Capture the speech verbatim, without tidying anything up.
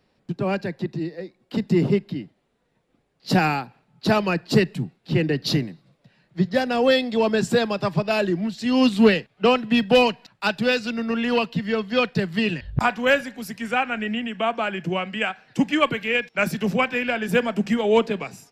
tutawacha kiti, kiti hiki cha chama chetu kiende chini. Vijana wengi wamesema tafadhali msiuzwe, don't be bought. Hatuwezi nunuliwa kivyo vyote vile. Hatuwezi kusikizana ni nini baba alituambia tukiwa peke yetu, na situfuate ile alisema tukiwa wote basi.